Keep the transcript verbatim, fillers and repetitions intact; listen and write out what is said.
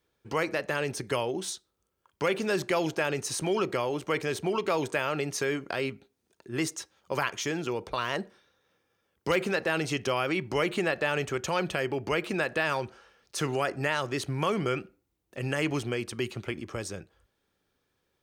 break that down into goals, breaking those goals down into smaller goals, breaking those smaller goals down into a list of actions or a plan, breaking that down into your diary, breaking that down into a timetable, breaking that down to right now, this moment enables me to be completely present.